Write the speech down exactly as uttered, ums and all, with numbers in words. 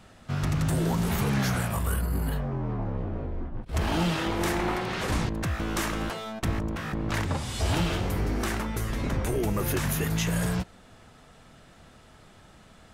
Born of adrenaline. Born of adventure.